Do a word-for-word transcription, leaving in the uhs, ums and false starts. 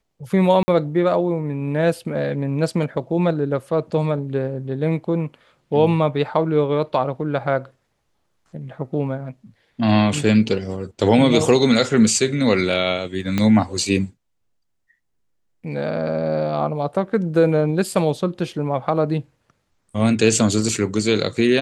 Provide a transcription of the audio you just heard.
وفي مؤامرة كبيرة قوي من الناس من الناس من الحكومة اللي لفت التهمة ل- للينكولن، مم. وهم بيحاولوا يغطوا على كل حاجة، الحكومة يعني. اه فهمت الحوار. طب هما المو... بيخرجوا من الاخر من السجن ولا بيدنهم محبوسين؟ آه، على ما أعتقد أنا لسه ما وصلتش للمرحلة دي. هو انت لسه ما وصلتش للجزء الاخير